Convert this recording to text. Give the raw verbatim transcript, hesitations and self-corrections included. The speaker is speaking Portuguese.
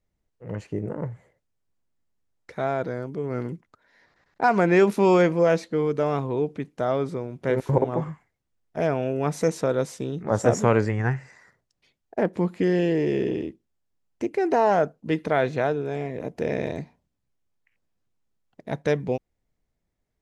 Acho que não. Caramba, mano. Ah, mano, eu vou, eu vou, acho que eu vou dar uma roupa e tal, um Uma perfume, uma- roupa, é, um acessório assim, um sabe? acessóriozinho, né? É porque tem que andar bem trajado, né? Até, é até bom.